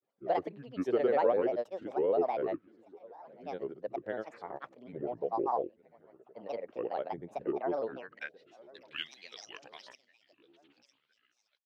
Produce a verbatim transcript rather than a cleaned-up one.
But I think you can sit there right away. It was like, well, that, you know, the, the parents are acting more involved in the kid, but I don't know.